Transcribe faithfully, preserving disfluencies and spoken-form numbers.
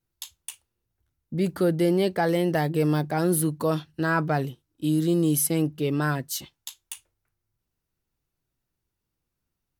Biko denye kalenda gị maka nzukọ n'abalị iri na ise nke Maachị.